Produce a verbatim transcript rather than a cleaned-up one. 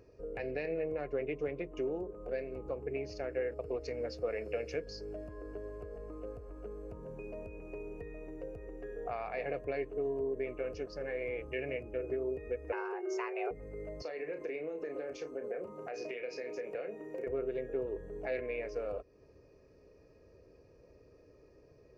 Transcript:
And then in uh, twenty twenty-two, when companies started approaching us for internships, uh, I had applied to the internships and I did an interview with uh, Sanyo. So I did a three-month internship with them as a data science intern. They were willing to hire me as a